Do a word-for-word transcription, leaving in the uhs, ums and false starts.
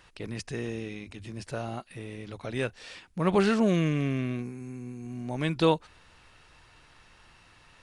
que en este que tiene esta eh, localidad. Bueno, pues es un momento